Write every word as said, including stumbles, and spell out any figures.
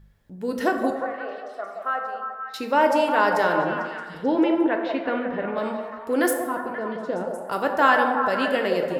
बुधभूपणे सम्भाजी शिवाजीराजानं भूमिं रक्षितं धर्मं पुनःस्थापितं च अवतारं परिगणयति।